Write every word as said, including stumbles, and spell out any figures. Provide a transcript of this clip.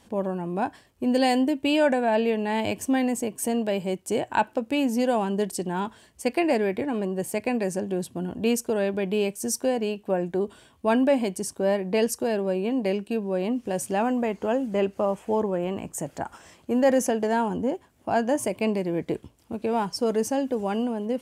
போடுறோம் நம்ம. இதில் வந்து பியோட வேல்யூ என்ன, X minus xn by H. அப்போ பி ஜீரோ வந்துடுச்சுன்னா செகண்ட் டெரிவேட்டிவ் நம்ம இந்த செகண்ட் ரிசல்ட் யூஸ் பண்ணுவோம். D square Y by D X square equal to one by H square del square yn del cube yn plus eleven by twelve del power four yn etcetera. இந்த result தான் வந்து for the second derivative. ஓகேவா? So result one வந்து